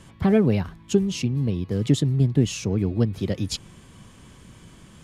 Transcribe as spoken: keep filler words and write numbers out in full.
他认为啊，遵循美德就是面对所有问题的一切。